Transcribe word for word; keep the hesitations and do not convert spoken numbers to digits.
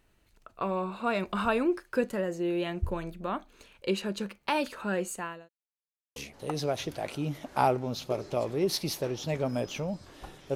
a, hajunk, a hajunk kötelező ilyen kontyba, és ha csak egy hajszál... To jest właśnie taki album sportowy z historycznego meczu